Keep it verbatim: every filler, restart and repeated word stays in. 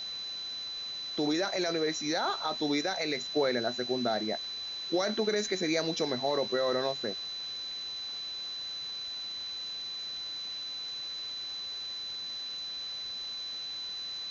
tu vida en la universidad a tu vida en la escuela, en la secundaria. ¿Cuál tú crees que sería mucho mejor o peor, o no sé?